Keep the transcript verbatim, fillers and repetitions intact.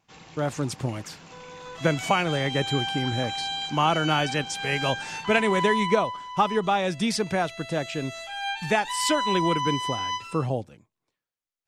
reference points. Then finally I get to Akeem Hicks. Modernize it, Spiegel. But anyway, there you go. Javier Baez, decent pass protection. That certainly would have been flagged for holding.